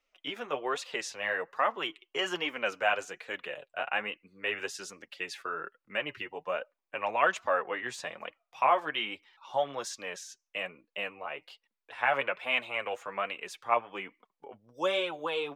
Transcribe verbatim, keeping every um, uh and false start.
even the worst case scenario probably isn't even as bad as it could get. I mean, maybe this isn't the case for many people, but in a large part, what you're saying, like poverty, homelessness, and and like having to panhandle for money is probably way, way,